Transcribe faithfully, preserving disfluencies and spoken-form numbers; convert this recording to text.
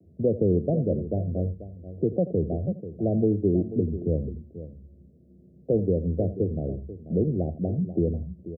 Về từ bán dành gian đây thì có thể nói là mùi vị bình thường. Công việc ra phương này đúng là đáng tiền.